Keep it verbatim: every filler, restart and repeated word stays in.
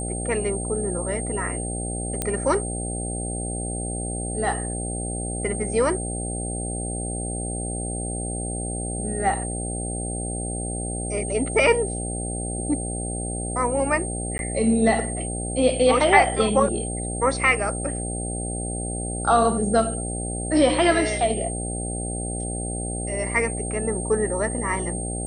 تتكلم كل لغات العالم. التليفون؟ لا. التلفزيون؟ لا. الإنسان عموما؟ لا، هي مش حاجة حاجة يعني. مش حاجة أصلا. اه بالظبط، هي حاجة مش حاجة. حاجة بتتكلم كل لغات العالم.